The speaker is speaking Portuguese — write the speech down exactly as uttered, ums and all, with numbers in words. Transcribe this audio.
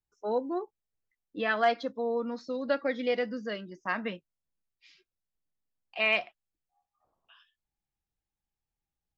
Fogo. E ela é, tipo, no sul da Cordilheira dos Andes, sabe? É,